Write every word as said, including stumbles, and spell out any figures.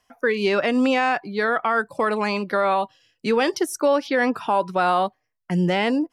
for you. And Mia, you're our Coeur d'Alene girl. You went to school here in Caldwell, and then